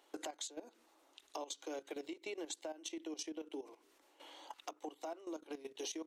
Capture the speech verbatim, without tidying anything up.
de taxa els que acreditin estar en situació d'atur, aportant l'acreditació